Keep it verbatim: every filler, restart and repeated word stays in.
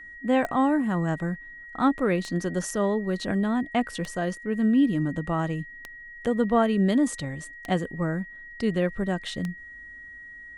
There are, however, operations of the soul which are not exercised through the medium of the body, though the body ministers, as it were, to their production.